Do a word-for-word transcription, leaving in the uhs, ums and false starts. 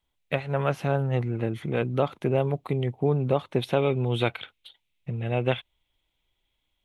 احنا مثلا ال- ال- الضغط ده ممكن يكون ضغط بسبب المذاكرة، ان انا داخل